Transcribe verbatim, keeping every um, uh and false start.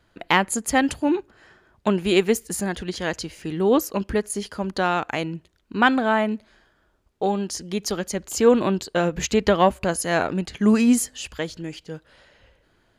Ärztezentrum und wie ihr wisst, ist da natürlich relativ viel los und plötzlich kommt da ein Mann rein und geht zur Rezeption und äh, besteht darauf, dass er mit Louise sprechen möchte.